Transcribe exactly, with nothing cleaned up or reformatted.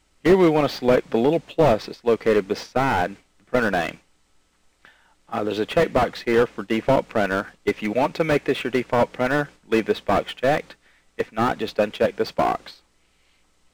Here we want to select the little plus that's located beside the printer name. Uh, there's a checkbox here for default printer. If you want to make this your default printer, leave this box checked. If not, just uncheck this box.